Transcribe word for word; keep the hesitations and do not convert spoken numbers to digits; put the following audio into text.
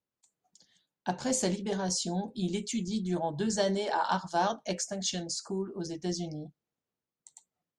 Après sa libération, il étudie durant deux années à Harvard Extension School aux États-Unis.